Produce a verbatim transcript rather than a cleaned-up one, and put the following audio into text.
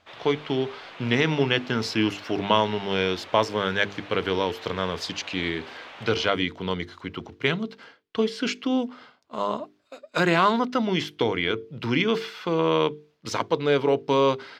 който не е монетен съюз формално, но е спазване на някакви правила от страна на всички държави и икономика, които го приемат, той също а, реалната му история, дори в а, Западна Европа,